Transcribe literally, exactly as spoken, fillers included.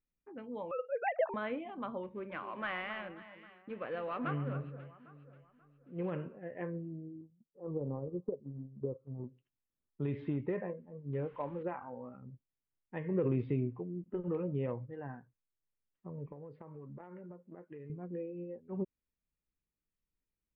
Đúng rồi, mấy á, mà hồi hồi nhỏ mà như vậy là quá mắc rồi. Ừm, nhưng mà em em vừa nói cái chuyện được lì xì Tết, anh anh nhớ có một dạo ờ, anh cũng được lì xì cũng tương đối là nhiều, thế là xong rồi có một sau một bác nữa, bác bác đến bác ấy lúc